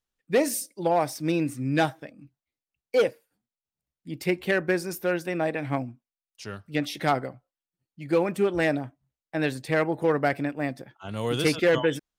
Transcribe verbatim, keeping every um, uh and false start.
This loss means nothing if you take care of business Thursday night at home. Sure. Against Chicago. You go into Atlanta, and there's a terrible quarterback in Atlanta. I know where you this take is care going. of business